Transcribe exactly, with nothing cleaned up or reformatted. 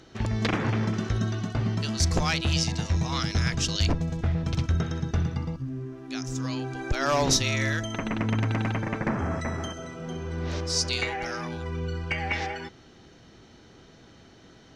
It was quite easy to the line, actually. Got throwable barrels here. Steel barrel.